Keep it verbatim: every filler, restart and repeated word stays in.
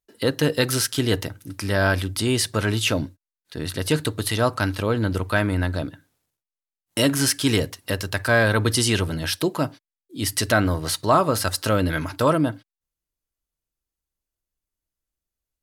Это экзоскелеты для людей с параличом, то есть для тех, кто потерял контроль над руками и ногами. Экзоскелет – это такая роботизированная штука из титанового сплава со встроенными моторами.